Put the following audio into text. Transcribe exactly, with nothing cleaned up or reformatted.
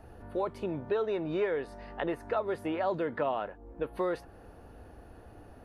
fourteen billion years and discovers the Elder God, the first